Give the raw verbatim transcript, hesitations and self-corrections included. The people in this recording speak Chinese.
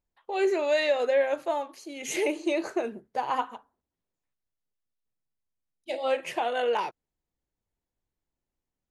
为什么有的人放屁声音很大？因为穿了喇